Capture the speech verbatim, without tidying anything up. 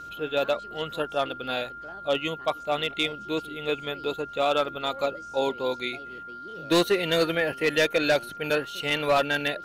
सबसे ज़्यादा उनसठ रन बनाए और यूं पाकिस्तानी टीम दूसरी इनिंग्स में दो सौ चार रन बनाकर आउट हो गई। दूसरी इनिंग्स में ऑस्ट्रेलिया के लेग स्पिनर शेन वार्नर ने